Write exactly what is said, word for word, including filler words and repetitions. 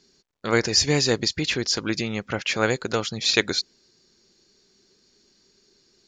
В этой связи обеспечивать соблюдение прав человека должны все государства.